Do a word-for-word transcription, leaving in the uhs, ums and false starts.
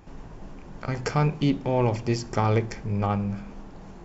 I can't eat All of This Garlic Naan